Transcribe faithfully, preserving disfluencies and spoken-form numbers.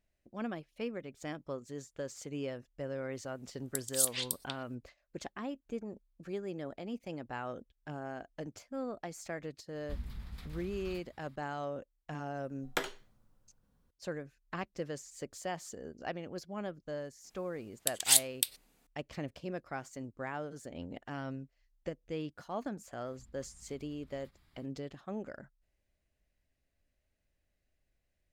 One of my favorite examples is the city of Belo Horizonte in Brazil, um, which I didn't really know anything about uh, until I started to read about um, sort of activist successes. I mean, it was one of the stories that I I kind of came across in browsing, um, that they call themselves the city that ended hunger.